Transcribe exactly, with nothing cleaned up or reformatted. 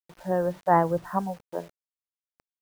her affair with Hamilton.